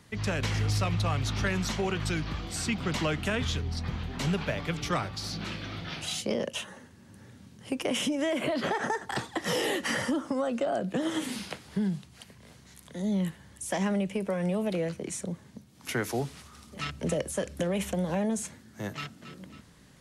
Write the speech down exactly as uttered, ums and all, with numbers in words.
Spectators are sometimes transported to secret locations in the back of trucks. Shit. Who gave you that? Oh my God. Hmm. Yeah. So how many people are in your video that you saw? Three or four. That's it, the ref and the owners? Yeah.